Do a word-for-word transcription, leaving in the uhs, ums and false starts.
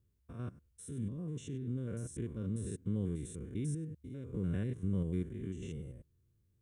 Смочено рассыпаны новые сюрпризы, я у них новые приключения.